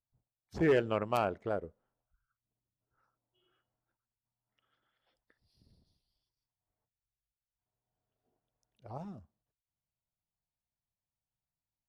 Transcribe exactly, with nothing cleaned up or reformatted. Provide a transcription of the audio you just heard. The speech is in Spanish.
Sí, el normal, claro. Ah,